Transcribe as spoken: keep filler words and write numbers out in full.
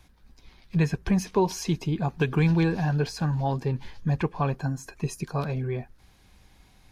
It is the principal city of the Greenville-Anderson-Mauldin Metropolitan Statistical Area.